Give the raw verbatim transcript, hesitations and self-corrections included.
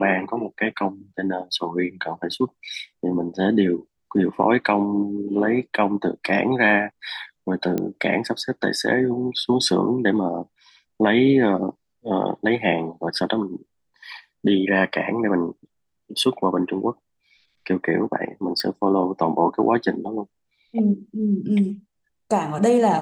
ban có một cái container sầu riêng cần phải xuất, thì mình sẽ điều điều phối công, lấy công từ cảng ra, rồi từ cảng sắp xếp tài xế xuống, xuống xưởng để mà lấy uh, uh, lấy hàng, rồi sau đó mình đi ra cảng để mình xuất qua bên Trung Quốc, kiểu kiểu vậy. Mình sẽ follow toàn bộ cái quá trình đó luôn. Ừ, ừ, ừ. Cảng ở đây là